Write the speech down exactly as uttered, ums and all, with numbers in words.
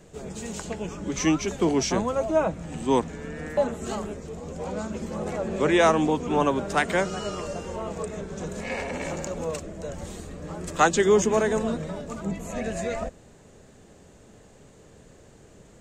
Uchinchi tug'ishi. Zo'r. bir yarim bo'ldi mana bu taka. Qancha go'shi bor ekan bunda?